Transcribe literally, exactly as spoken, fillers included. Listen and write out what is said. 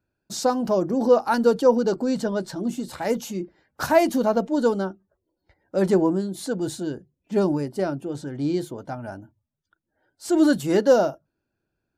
商讨如何按照教会的规程和程序采取开除他的步骤呢？而且我们是不是认为这样做是理所当然呢？是不是觉得